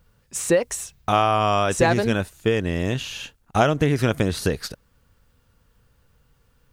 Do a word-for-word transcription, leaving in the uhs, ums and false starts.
Six? Uh, I Seven? think he's going to finish. I don't think he's going to finish sixth.